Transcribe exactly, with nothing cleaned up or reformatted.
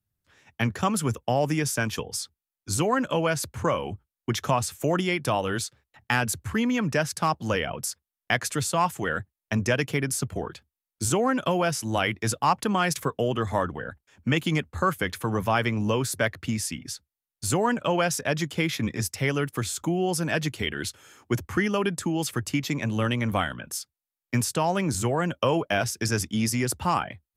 and comes with all the essentials. Zorin O S Pro, which costs forty-eight dollars, adds premium desktop layouts, extra software, and dedicated support. Zorin O S Lite is optimized for older hardware, making it perfect for reviving low-spec P Cs. Zorin O S Education is tailored for schools and educators with preloaded tools for teaching and learning environments. Installing Zorin O S is as easy as pie.